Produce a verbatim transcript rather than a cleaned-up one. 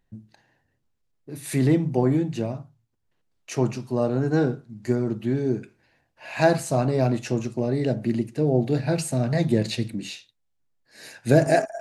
Film boyunca çocuklarını gördüğü her sahne, yani çocuklarıyla birlikte olduğu her sahne gerçekmiş. Ve